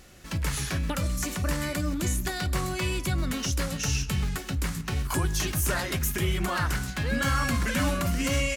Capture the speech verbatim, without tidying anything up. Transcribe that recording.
Против правил мы с тобой идем, ну что ж. Хочется экстрима нам в любви.